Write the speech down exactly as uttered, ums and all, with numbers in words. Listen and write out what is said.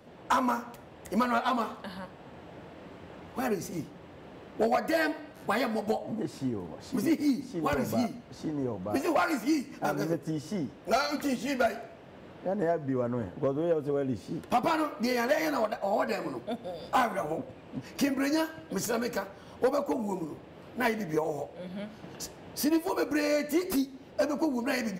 Ama, Emmanuel Ama. Uh-huh. Where is he? What were them? Why am I? Is he? Where is he? Where is he? I'm the T C. Now T C by. And I have be one way. Because we also well is she. Papa, no, they are laying or them. I will hope. Kimbrina, Mister Maker, overcome woman. Now you be all. Sinifo be brave, Titi, and the cook will maybe